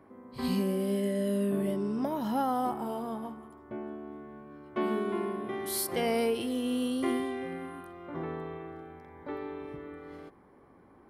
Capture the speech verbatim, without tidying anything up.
Here in my heart you stay.